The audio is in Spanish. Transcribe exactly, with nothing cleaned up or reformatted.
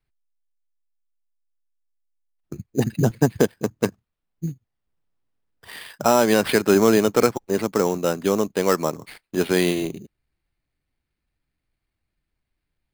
Ah, mira, cierto, yo me olvidé, no te respondí esa pregunta. Yo no tengo hermanos. Yo soy